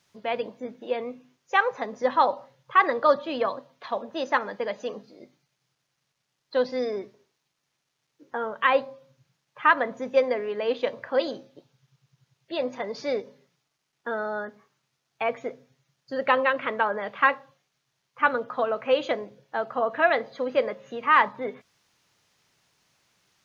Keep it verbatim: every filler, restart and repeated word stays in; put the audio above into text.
embedding 之间相乘之后，它能够具有统计上的这个性质，就是嗯 i 它们之间的 relation 可以变成是嗯 x， 就是刚刚看到的那个它它们 collocation 呃 co-occurrence 出现的其他的字。